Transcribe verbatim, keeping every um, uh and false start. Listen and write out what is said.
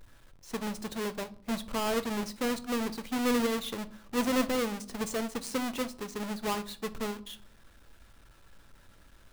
said Mister Tulliver, whose pride in these first moments of humiliation was in abeyance to the sense of some justice in his wife's reproach.